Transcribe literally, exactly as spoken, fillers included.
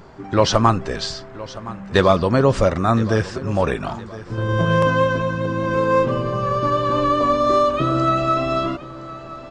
Los amantes, de Baldomero Fernández Moreno.